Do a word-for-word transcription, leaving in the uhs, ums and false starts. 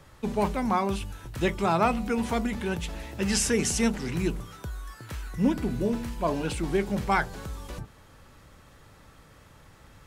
O porta-malas declarado pelo fabricante é de seiscentos litros. Muito bom para um S U V compacto.